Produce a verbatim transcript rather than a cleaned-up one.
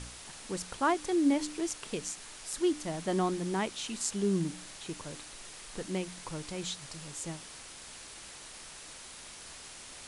"Was Clytemnestra's kiss sweeter than on the night she slew me," she quoted, but made the quotation to herself.